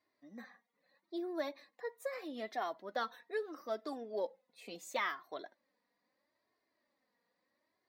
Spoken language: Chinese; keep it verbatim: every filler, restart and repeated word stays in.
呢，因为他再也找不到任何动物去吓唬了。